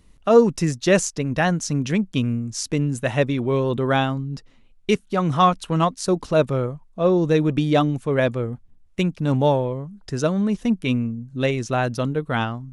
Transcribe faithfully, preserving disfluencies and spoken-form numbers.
Oh, 'tis jesting, dancing, drinking, spins the heavy world around. If young hearts were not so clever, oh, they would be young forever. Think no more, 'tis only thinking lays lads underground.